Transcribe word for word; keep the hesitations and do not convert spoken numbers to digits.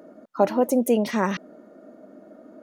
ขอโทษจริงๆค่ะ